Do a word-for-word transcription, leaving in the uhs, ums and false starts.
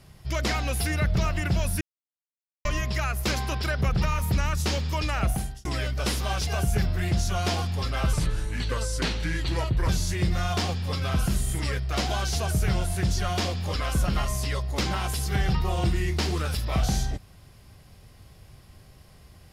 Lagano svira klavir, vozi je gas. Sve što treba da znaš oko nas. Čujem da svašta se priča oko nas i da se digla prašina oko nas. Sujeta vaša se osjeća oko nas, a nas i oko nas sve boli kurac baš.